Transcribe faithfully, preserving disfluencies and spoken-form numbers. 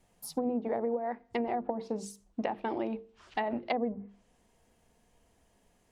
We need you everywhere, and the Air Force is definitely an every